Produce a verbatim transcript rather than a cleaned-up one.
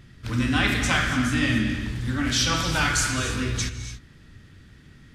When the knife attack comes in, you're going to shuffle back slightly.